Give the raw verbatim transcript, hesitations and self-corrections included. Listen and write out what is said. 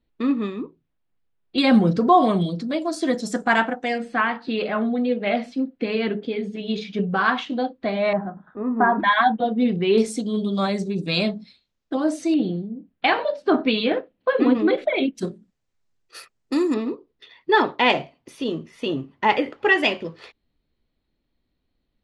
Uhum. E é muito bom, é muito bem construído. Se você parar para pensar que é um universo inteiro que existe debaixo da terra, Uhum. fadado a viver segundo nós vivemos. Então, assim, é uma distopia, foi muito bem Uhum. feito. Uhum. Não, é, sim, sim. É, por exemplo,